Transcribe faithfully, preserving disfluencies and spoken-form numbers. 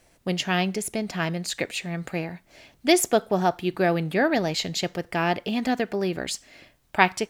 when trying to spend time in Scripture and prayer. This book will help you grow in your relationship with God and other believers. Practical